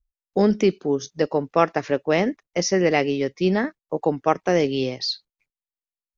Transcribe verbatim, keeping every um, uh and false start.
Un tipus de comporta freqüent és el de la guillotina o comporta de guies.